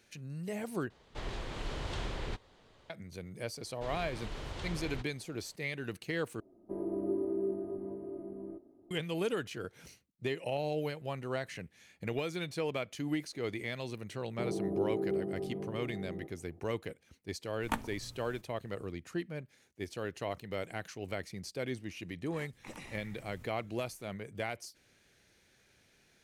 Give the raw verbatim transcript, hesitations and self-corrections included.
should never patents and S S R Is and things that have been sort of standard of care for in the literature. They all went one direction. And it wasn't until about two weeks ago, the Annals of Internal Medicine broke it. I, I keep promoting them because they broke it. They started they started talking about early treatment. They started talking about actual vaccine studies we should be doing. And uh, God bless them. That's